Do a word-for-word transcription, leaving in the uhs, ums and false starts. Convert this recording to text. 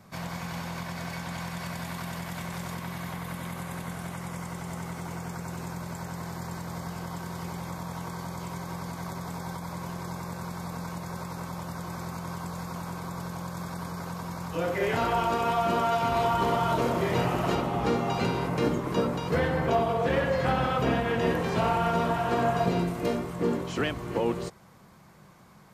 Looking up, looking up, shrimp boats is coming inside. Shrimp boats.